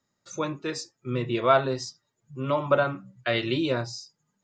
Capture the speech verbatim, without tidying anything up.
fuentes medievales nombran a Elías